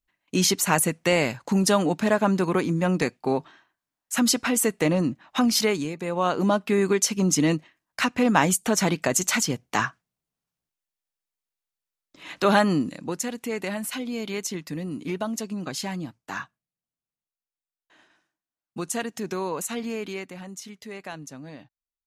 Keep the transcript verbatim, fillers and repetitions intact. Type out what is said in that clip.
이십사 세 때 궁정 오페라 감독으로 임명됐고 서른여덟 세 때는 황실의 예배와 음악 교육을 책임지는 카펠마이스터 자리까지 차지했다. 또한 모차르트에 대한 살리에리의 질투는 일방적인 것이 아니었다. 모차르트도 살리에리에 대한 질투의 감정을